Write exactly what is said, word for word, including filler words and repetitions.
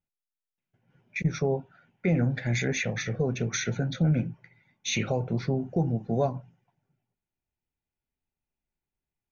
据说卞容禅师小时候就十分聪明，喜好读书，过目不忘。